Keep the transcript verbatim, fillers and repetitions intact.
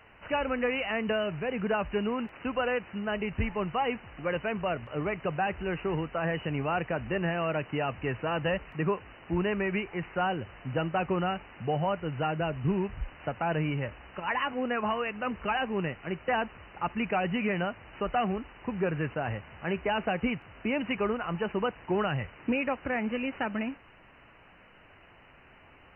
नमस्कार मंडळी and very good afternoon. Super hits ninety three point five red FM पर red का bachelor show होता है। शनिवार का दिन है और अकी आपके साथ है। देखो पुणे में भी इस साल जनता को ना बहुत ज्यादा धूप सता रही है। कडक ऊन आहे भाऊ, एकदम कडक ऊन आहे आणि त्यात आपली काळजी घेणं स्वतःहून खूप गरजेचं आहे आणि त्यासाठीच पीएमसी कडून आमच्या सोबत कोण आहे? मी डॉक्टर अंजली साबणे।